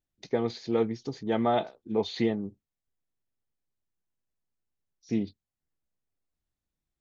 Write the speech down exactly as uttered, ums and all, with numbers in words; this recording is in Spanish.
que no sé si lo has visto, se llama Los cien. Sí,